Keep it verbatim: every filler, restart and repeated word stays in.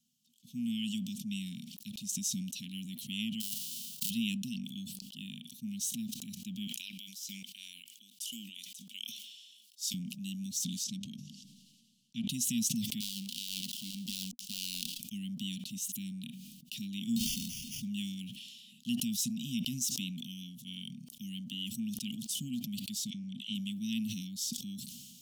hon har jobbat med artister som Tyler, the Creator redan, och eh, hon har släppt ett debutalbum som är otroligt bra, som ni måste lyssna på. Artisten jag snackar om är colombianska R and B-artisten Kali Uchis, som gör lite av sin egen spin av uh, R and B. Hon låter otroligt mycket som Amy Winehouse, och